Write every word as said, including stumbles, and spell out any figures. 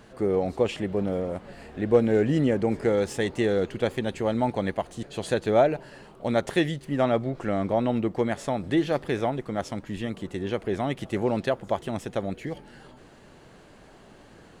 On coche les bonnes, les bonnes lignes, donc ça a été tout à fait naturellement qu'on est parti sur cette halle. On a très vite mis dans la boucle un grand nombre de commerçants déjà présents, des commerçants clusiens qui étaient déjà présents et qui étaient volontaires pour partir dans cette aventure.